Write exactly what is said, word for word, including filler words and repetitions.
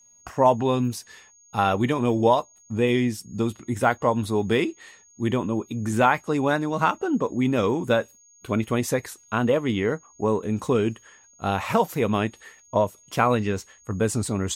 problems. Uh, we don't know what these, those exact problems will be. We don't know exactly when it will happen, but we know that twenty twenty-six and every year will include a healthy amount of challenges for business owners